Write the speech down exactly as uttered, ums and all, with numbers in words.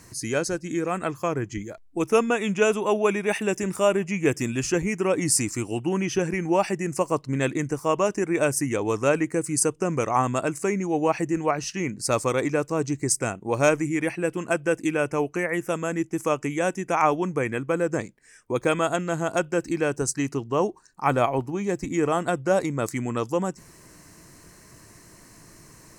سياسة إيران الخارجية. وتم إنجاز أول رحلة خارجية للشهيد رئيسي في غضون شهر واحد فقط من الانتخابات الرئاسية، وذلك في سبتمبر عام ألفين وواحد وعشرين. سافر إلى طاجيكستان، وهذه رحلة أدت إلى توقيع ثمان اتفاقيات تعاون بين البلدين، وكما أنها أدت إلى تسليط الضوء على عضوية إيران الدائمة في منظمة